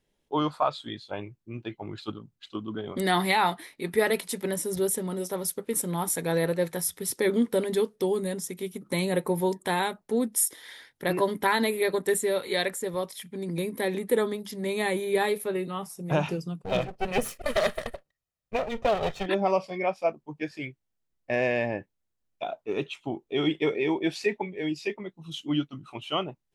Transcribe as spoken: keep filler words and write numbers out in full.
ou eu faço isso, aí não tem como, o estudo, o estudo ganhou. Não, real. E o pior é que, tipo, nessas duas semanas eu tava super pensando, nossa, a galera deve estar super se perguntando onde eu tô, né? Não sei o que que tem, a hora que eu voltar, putz, pra N- contar, né, o que que aconteceu. E a hora que você volta, tipo, ninguém tá literalmente nem aí. Aí eu falei, nossa, meu Deus, não É, é. acredito nisso. Não, então, eu tive uma relação engraçada, porque assim, é, é, é, tipo, eu, eu, eu, eu sei como, eu sei como é que o o YouTube funciona,